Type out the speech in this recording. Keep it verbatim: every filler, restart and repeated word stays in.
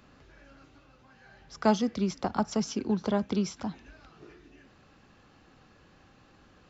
скажи триста отсоси ультра триста